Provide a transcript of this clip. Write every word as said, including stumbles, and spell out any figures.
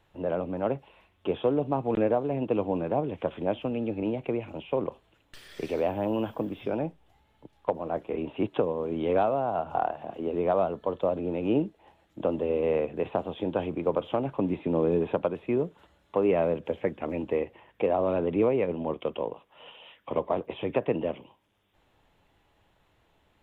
a los menores, que son los más vulnerables entre los vulnerables, que al final son niños y niñas que viajan solos y que viajan en unas condiciones como la que, insisto, llegaba ya llegaba al puerto de Arguineguín, donde de esas doscientas y pico personas, con diecinueve desaparecidos, podía haber perfectamente quedado a la deriva y haber muerto todos. Con lo cual, eso hay que atenderlo.